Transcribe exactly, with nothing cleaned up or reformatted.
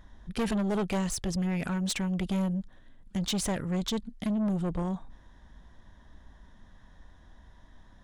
given a little gasp as Mary Armstrong began. Then she sat rigid and immovable.